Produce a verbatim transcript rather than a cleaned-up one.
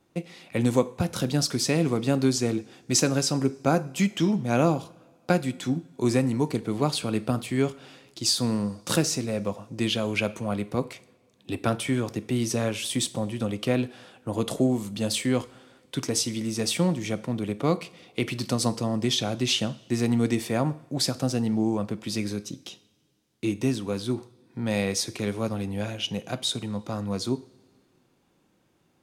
Elle ne voit pas très bien ce que c'est, elle voit bien deux ailes, mais ça ne ressemble pas du tout, mais alors, pas du tout, aux animaux qu'elle peut voir sur les peintures qui sont très célèbres déjà au Japon à l'époque, les peintures des paysages suspendus dans lesquels l'on retrouve bien sûr toute la civilisation du Japon de l'époque, et puis de temps en temps des chats, des chiens, des animaux des fermes, ou certains animaux un peu plus exotiques. Et des oiseaux. Mais ce qu'elle voit dans les nuages n'est absolument pas un oiseau.